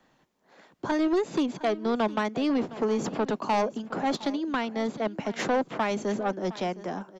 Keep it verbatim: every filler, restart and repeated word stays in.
Parliament sits at noon on Monday with police protocol in questioning miners and petrol prices on the agenda.